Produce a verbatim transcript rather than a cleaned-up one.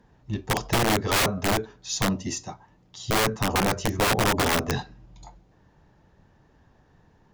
Il portait le grade de santista, qui est un relativement haut grade.